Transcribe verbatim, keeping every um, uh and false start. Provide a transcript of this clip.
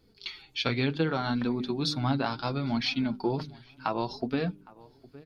شاگرد راننده اتوبوس اومد عقب ماشین و گفت هوا خوبه؟